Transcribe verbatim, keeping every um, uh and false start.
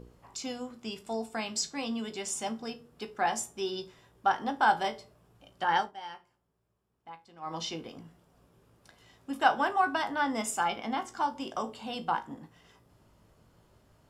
to the full frame screen, you would just simply depress the button above it, dial back, back to normal shooting. We've got one more button on this side, and that's called the OK button.